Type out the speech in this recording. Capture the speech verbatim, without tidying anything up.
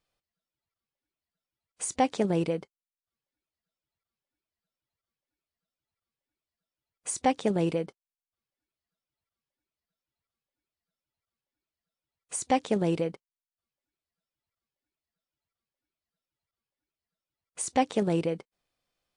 speculated, speculated, speculated, speculated.